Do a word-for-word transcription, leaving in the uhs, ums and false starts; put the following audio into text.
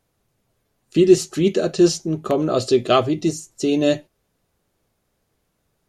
Viele Street-Artisten kommen aus der Graffiti-Szene.